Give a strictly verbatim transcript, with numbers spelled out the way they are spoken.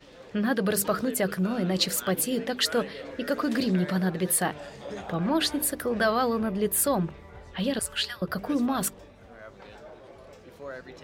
Надо бы распахнуть окно, иначе вспотею так, что никакой грим не понадобится. Помощница колдовала над лицом, а я размышляла, какую маску